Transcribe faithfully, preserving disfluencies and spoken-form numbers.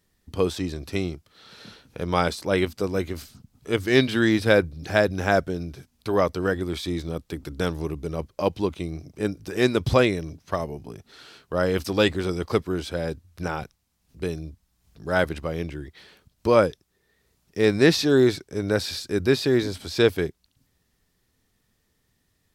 postseason team. And my like if the like if if injuries had hadn't happened throughout the regular season, I think the Denver would have been up up looking in in the play-in probably, right? If the Lakers or the Clippers had not been ravaged by injury, but in this series, in this in this series in specific,